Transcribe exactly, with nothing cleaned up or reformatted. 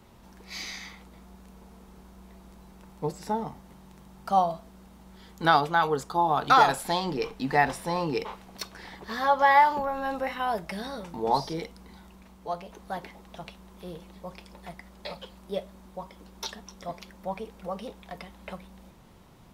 What's the song? Called. No, it's not what it's called. You oh. gotta sing it. You gotta sing it. Uh, but I don't remember how it goes. Walk it. Walk it like talking. Yeah. Walk it like talking. Yeah. Walk it like talking. Walk it. Walk it like talking.